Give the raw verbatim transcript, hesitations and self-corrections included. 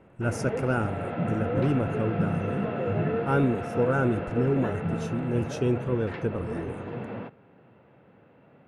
La sacrale e la prima caudale hanno forami pneumatici nel centro vertebrale.